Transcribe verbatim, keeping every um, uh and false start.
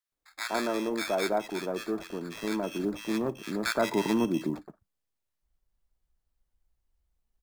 Han hainun eta irakur daitezkeen zenbait iruzkinek neskak urrundu dituzte.